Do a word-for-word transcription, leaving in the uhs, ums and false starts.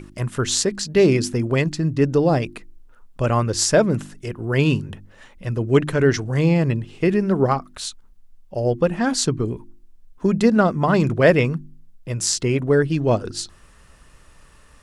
and for six days they went and did the like. But on the seventh it rained, and the woodcutters ran and hid in the rocks, all but Hassebu, who did not mind wetting, and stayed where he was.